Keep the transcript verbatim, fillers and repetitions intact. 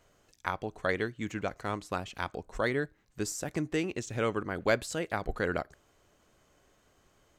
Apple Crider, youtube.com slash Apple Crider. The second thing is to head over to my website, apple crider dot com.